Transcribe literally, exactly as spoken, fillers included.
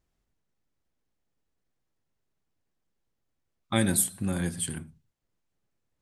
Aynen sütünden ayrı seçelim.